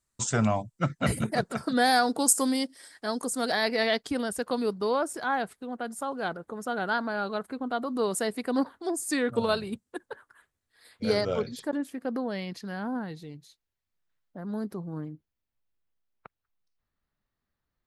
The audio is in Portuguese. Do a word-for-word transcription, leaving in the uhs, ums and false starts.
Você não. É, to- né, é um costume, é um costume, é, é aquilo, né? Você come o doce, ah, eu fiquei com vontade de salgada, come salgada, ah, mas agora eu fiquei com vontade do doce, aí fica num, num círculo É, ali. E é por isso verdade. que a gente fica doente, né? Ai, gente, é muito ruim.